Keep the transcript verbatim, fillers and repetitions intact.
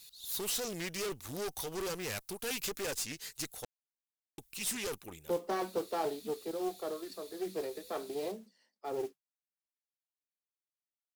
social মিডিয়ার ভুয়ো খবরে আমি এতটাই ক্ষেপে aছি যে কিছুই আর পড়ি না total total yo quiero buscar horizontes diferentes también a ver